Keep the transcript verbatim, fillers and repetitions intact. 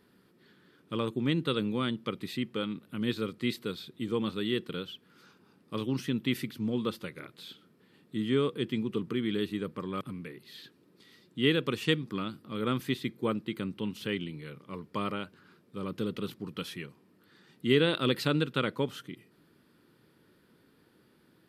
A la documenta d'enguany participen, a més d'artistes i d'homes de lletres, alguns científics molt destacats, i jo he tingut el privilegi de parlar amb ells. I era, per exemple, el gran físic quàntic Anton Zeilinger, el pare de la teletransportació. I era Alexander Tarakovsky,